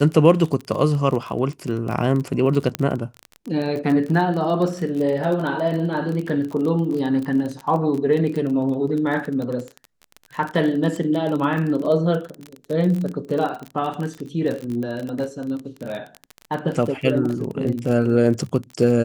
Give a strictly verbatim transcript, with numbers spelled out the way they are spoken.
أنت برضو كنت أزهر وحولت العام، فدي برضو كانت نقلة. آه، كانت نقلة اه بس اللي هون عليا ان انا اعدادي كانت كلهم يعني كان اصحابي وجيراني كانوا موجودين معايا في المدرسة. حتى الناس اللي نقلوا معايا من الازهر فاهم، فكنت لا كنت اعرف ناس كتيرة في المدرسة اللي انا كنت رايحها، حتى في طب التربية حلو، الناس أنت التانية. أنت كنت